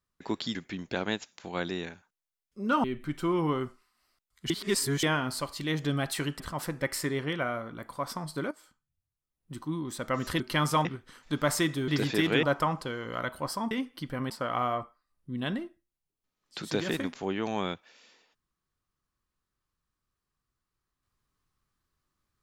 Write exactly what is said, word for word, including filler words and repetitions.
coquille le plus me permettre pour aller... Euh... Non, et plutôt... Euh, j'ai un sortilège de maturité en fait d'accélérer la, la croissance de l'œuf. Du coup, ça permettrait de quinze ans de, de passer de l'éviter de d'attente à la croissance, qui permet ça à une année. Tout à fait, fait, nous pourrions... Euh...